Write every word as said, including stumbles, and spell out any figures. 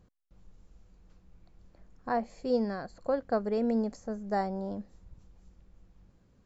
афина сколько времени в создании